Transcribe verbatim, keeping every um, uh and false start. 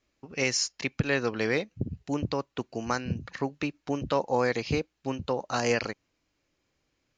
es doble u doble u doble u punto tucuman rugby punto org punto a r.